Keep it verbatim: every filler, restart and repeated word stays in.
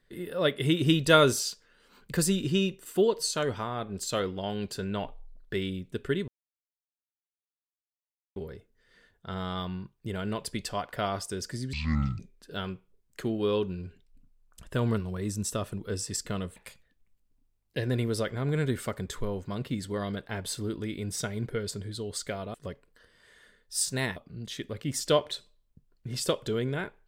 like he he does, because he he fought so hard and so long to not be the pretty boy, um, you know, not to be typecast as, because he was um, Cool World and Thelma and Louise and stuff, and as this kind of, and then he was like, no, I'm going to do fucking twelve Monkeys where I'm an absolutely insane person who's all scarred up, like snap and shit. Like he stopped, he stopped doing that.